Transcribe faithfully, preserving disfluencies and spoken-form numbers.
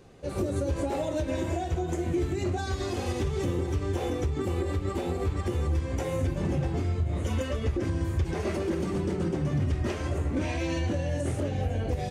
Este es el sabor de mi reto, chiquitita.